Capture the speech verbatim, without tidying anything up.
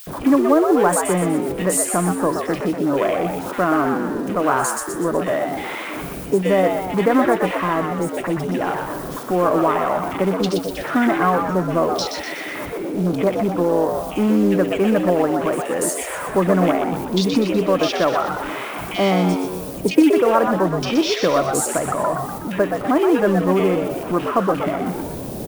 You know, one lesson that some folks are taking away from the last little bit is that the Democrats have had this idea for a while that if we just turn out the vote, you know, get people in the in the polling places, we're going to win. We just need people to show up. And it seems like a lot of people did show up this cycle, but plenty of them voted Republican.